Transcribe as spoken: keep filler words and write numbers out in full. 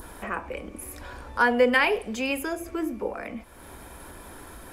Happens. On the night Jesus was born,